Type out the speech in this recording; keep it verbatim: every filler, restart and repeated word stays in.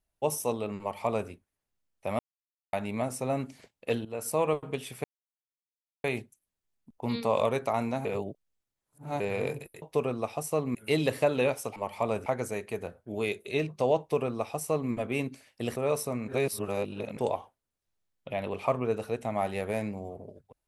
وصل للمرحلة دي. تمام. يعني مثلا الثورة البلشفية، كنت امم. قريت عنها. آه، التوتر اللي حصل، ايه اللي خلى يحصل المرحله دي، حاجه زي كده، وايه التوتر اللي حصل ما بين اللي خلى اصلا زي الصورة اللي تقع، يعني والحرب اللي دخلتها مع اليابان